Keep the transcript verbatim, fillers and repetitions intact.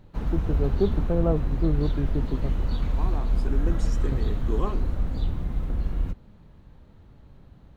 Pourtant il a deux autres équipes. Voilà, c'est le même système électoral.